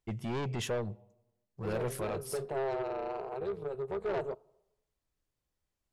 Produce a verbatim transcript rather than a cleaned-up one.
ديدييه ديشامب مدرب فرنسا. انت عارفها، انا فاكر هتبقى